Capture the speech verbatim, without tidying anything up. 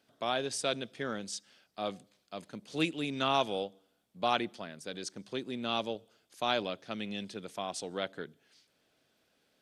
by the sudden appearance of, of completely novel body plans, that is, completely novel phyla coming into the fossil record.